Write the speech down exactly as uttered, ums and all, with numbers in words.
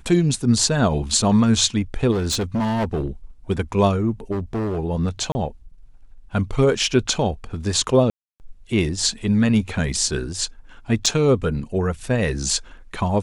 Tombs themselves are mostly pillars of marble with a globe or ball on the top, and perched atop of this globe is, in many cases, a turban or a fez carved